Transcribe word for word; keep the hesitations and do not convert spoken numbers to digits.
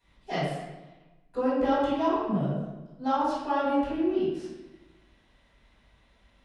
Yes, going down to Yarmouth last Friday, three weeks.